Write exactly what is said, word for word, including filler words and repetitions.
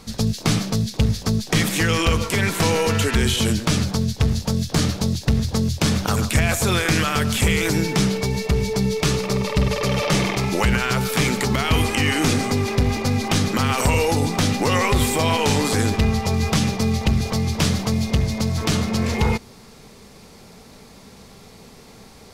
If you're looking for tradition, I'm castling my king. When I think about you, my whole world falls in.